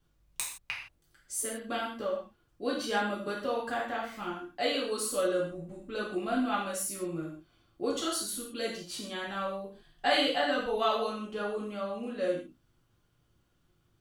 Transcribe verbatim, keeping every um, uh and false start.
Segbãtɔ, wodzi amegbetɔwo katã faa eye wosɔ le bubu kple gomenɔamesiwo me. Wotsɔ susu kple dzitsinya na wo eye ele be woawɔ nu ɖe wo nɔewo ŋu le